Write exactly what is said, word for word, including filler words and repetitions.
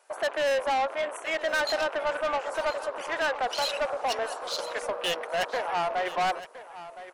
Niestety za więc jedyna alternatywa, którą można zobaczyć, jakiś rezultat, bardzo dobry pomysł. Wszystkie są piękne, a najbardziej